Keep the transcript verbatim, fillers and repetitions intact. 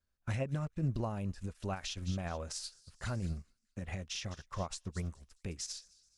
I had not been blind to the flash of malice, of cunning that had shot across the wrinkled face.